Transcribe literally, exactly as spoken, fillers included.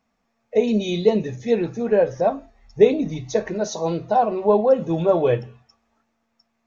Ayen yellan deffir n turart-a d ayen i d-yettaken asɣentar n wawal d umawal.